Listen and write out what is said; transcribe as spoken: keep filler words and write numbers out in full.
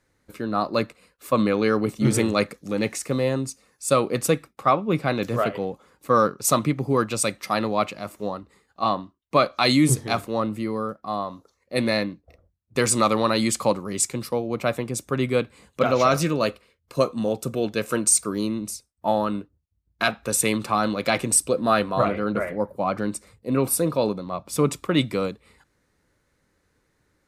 if you're not like familiar with using mm-hmm. like Linux commands. So it's like probably kind of difficult right. for some people who are just like trying to watch F one. Um, but I use mm-hmm. F one Viewer. Um, and then there's another one I use called Race Control, which I think is pretty good. But gotcha. It allows you to like put multiple different screens on at the same time. Like I can split my monitor right, into right. four quadrants and it'll sync all of them up. So it's pretty good.